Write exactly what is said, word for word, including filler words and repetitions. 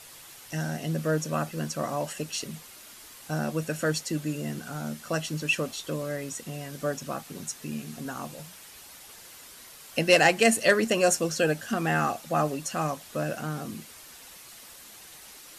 uh, and the Birds of Opulence are all fiction, uh, with the first two being uh, collections of short stories and the Birds of Opulence being a novel. And then I guess everything else will sort of come out while we talk, but um,